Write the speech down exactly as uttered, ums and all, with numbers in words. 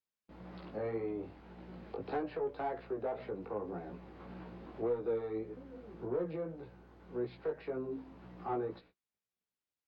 a potential tax reduction program with a rigid restriction on ex